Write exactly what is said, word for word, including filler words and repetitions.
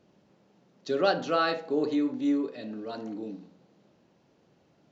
Gerald Drive Goldhill View and Ranggung